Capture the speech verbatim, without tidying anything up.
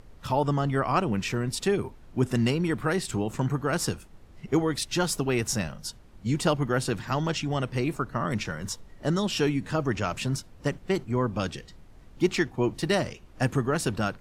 Call them on your auto insurance too, with the Name Your Price tool from Progressive. It works just the way it sounds. You tell Progressive how much you want to pay for car insurance, and they'll show you coverage options that fit your budget. Get your quote today at progressive dot